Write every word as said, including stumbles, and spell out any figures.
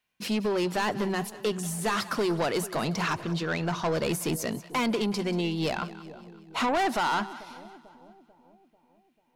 If you believe that, then that's exactly what is going to happen during the holiday season and into the new year. However,